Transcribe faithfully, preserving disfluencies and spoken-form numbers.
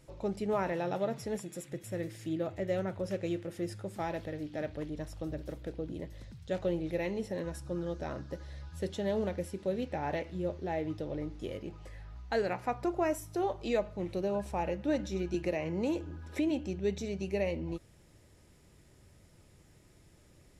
continuare la lavorazione senza spezzare il filo, ed è una cosa che io preferisco fare per evitare poi di nascondere troppe codine. Già con il granny se ne nascondono tante, se ce n'è una che si può evitare io la evito volentieri. Allora, fatto questo, io appunto devo fare due giri di granny. Finiti i due giri di granny